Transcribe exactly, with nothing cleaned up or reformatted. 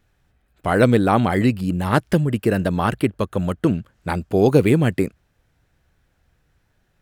பழமெல்லாம் அழுகி நாத்தமடிக்கிற அந்த மார்க்கெட் பக்கம் மட்டும் நான் போகவே மாட்டேன்.